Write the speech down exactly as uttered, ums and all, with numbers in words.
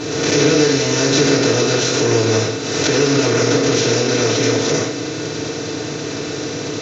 Era de Linaje Catedral de Estolona, Pere de la Branca procedent de La Rioja.